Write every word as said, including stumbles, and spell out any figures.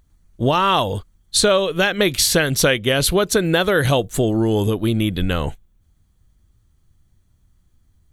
Wow. So that makes sense, I guess. What's another helpful rule that we need to know?